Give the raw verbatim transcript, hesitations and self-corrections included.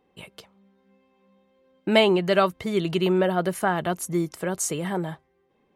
Mängder av pilgrimer hade färdats dit för att se henne.